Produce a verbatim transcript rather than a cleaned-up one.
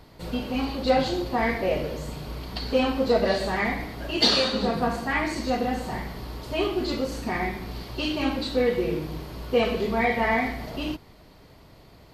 e tempo de ajuntar pedras, tempo de abraçar e tempo de afastar-se de abraçar, tempo de buscar e tempo de perder, tempo de guardar e